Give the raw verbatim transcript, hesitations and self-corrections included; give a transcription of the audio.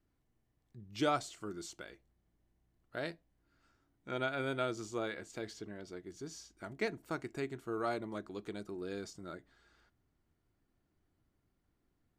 just for the spay, right? And, I, and then I was just like, I was texting her. I was like, "Is this? I'm getting fucking taken for a ride." I'm like looking at the list and like,